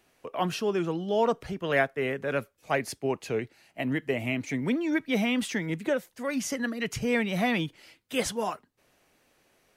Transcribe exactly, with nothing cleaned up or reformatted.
I'm sure there's a lot of people out there that have played sport too and ripped their hamstring. When you rip your hamstring, if you've got a three centimetre tear in your hammy, guess what?